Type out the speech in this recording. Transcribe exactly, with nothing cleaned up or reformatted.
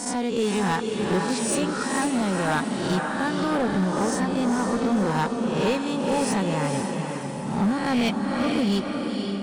されているが、独自選区範囲内では一般道路との交差点のほとんどは平面交差である。このため、特に